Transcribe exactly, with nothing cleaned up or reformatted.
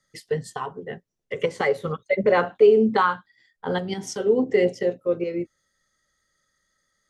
indispensabile, perché sai, sono sempre attenta alla mia salute e cerco di evitare